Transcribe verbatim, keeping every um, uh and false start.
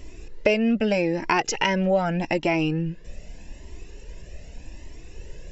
Bin blue at M one again.